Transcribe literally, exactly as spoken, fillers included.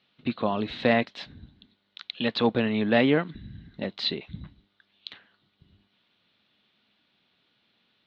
typical effect. Let's open a new layer. Let's see.